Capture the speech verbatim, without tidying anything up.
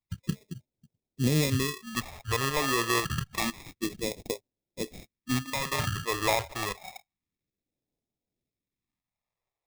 No wonder this vanilla yogurt tastes disaster. Let's eat my the last year.